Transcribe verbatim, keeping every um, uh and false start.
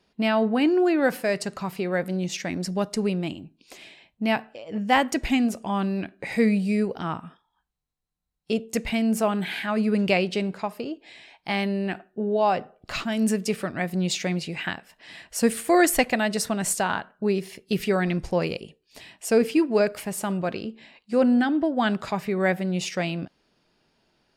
Now, when we refer to coffee revenue streams, what do we mean? Now, that depends on who you are. It depends on how you engage in coffee and what kinds of different revenue streams you have. So for a second, I just want to start with if you're an employee. So if you work for somebody, your number one coffee revenue stream